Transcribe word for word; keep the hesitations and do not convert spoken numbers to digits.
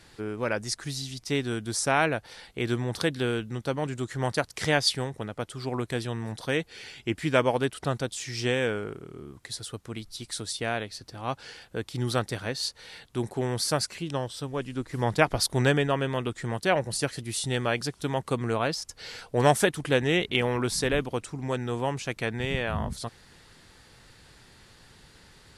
euh, voilà, d'exclusivité de, de salles et de montrer de, notamment du documentaire de création qu'on n'a pas toujours l'occasion de montrer, et puis d'aborder tout un tas de sujets, euh, que ce soit politique, social, et cetera, euh, qui nous intéressent. Donc on s'inscrit dans ce mois du documentaire parce qu'on aime énormément le documentaire, on considère que c'est du cinéma exactement comme le reste. On en fait toute l'année et on le célèbre tout le mois de novembre chaque année en faisant